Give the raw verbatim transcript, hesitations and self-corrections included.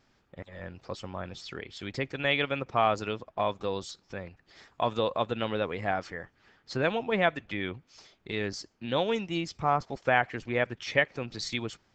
and plus or minus three. So we take the negative and the positive of those things, of the of the number that we have here. So then what we have to do is, knowing these possible factors, we have to check them to see which